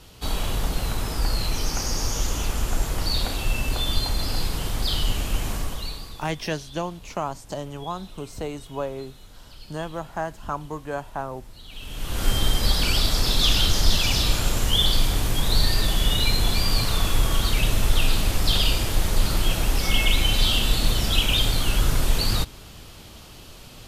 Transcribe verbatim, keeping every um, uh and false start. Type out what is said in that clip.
I just don't trust anyone who says they never had hamburger help.